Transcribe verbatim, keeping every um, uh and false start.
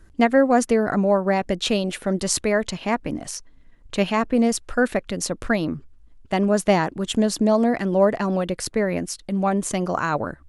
Never was there a more rapid change from despair to happiness, to happiness perfect and supreme, than was that which Miss Milner and Lord Elmwood experienced in one single hour.